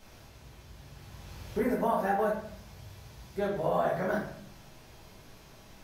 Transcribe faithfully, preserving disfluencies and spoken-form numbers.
Bring the ball, fat boy. Good boy, come on.